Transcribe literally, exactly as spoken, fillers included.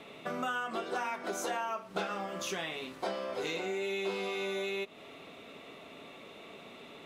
Mama like a southbound train. Hey.